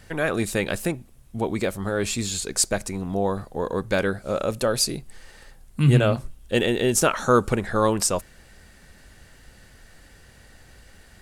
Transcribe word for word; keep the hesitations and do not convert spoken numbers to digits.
Knightley thing, I think what we get from her is she's just expecting more or, or better uh, of Darcy, mm-hmm. you know, and, and it's not her putting her own self.